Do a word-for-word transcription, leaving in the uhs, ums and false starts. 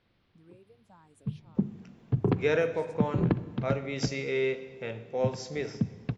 Gary Popcorn, R V C A, and Paul Smith.